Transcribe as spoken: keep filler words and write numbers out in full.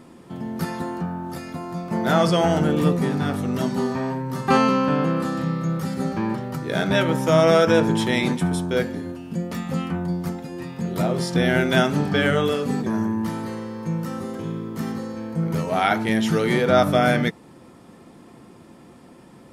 And I was only looking out for number one. Yeah, I never thought I'd ever change perspective. Well, I was staring down the barrel of a gun. And though I can't shrug it off, I am